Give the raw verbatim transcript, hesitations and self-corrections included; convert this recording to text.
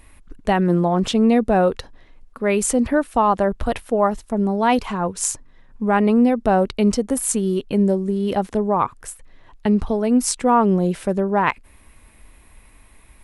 them in launching their boat, Grace and her father put forth from the lighthouse, running their boat into the sea in the lee of the rocks, and pulling strongly for the wreck.